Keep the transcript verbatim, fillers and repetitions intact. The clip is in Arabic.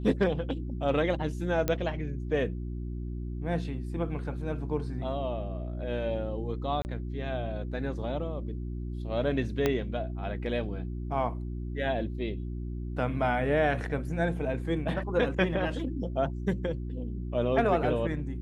الراجل حاسس انها داخل احجز استاد. ماشي، سيبك من خمسين ألف كرسي دي. اه, آه وقاعة كان فيها تانية صغيرة بت- صغيرة نسبيا بقى على كلامه يعني، اه فيها ألفين. طب ما يا خمسين ألف في الألفين، ناخد الألفين يا باشا. انا قلت حلوة كده برضه. الألفين دي.